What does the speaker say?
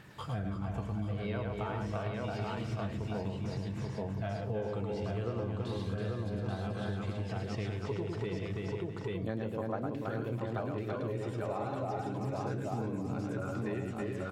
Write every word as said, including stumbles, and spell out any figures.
Einfach mehr beidseitig organisieren und digitale Produkte. Ja, der Verband einfach regelmäßig